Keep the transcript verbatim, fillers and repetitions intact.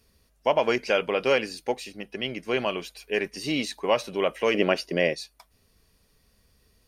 Vabavõitlejal pole tõelises boksis mitte mingit võimalust, eriti siis, kui vastu tuleb Floydi masti mees.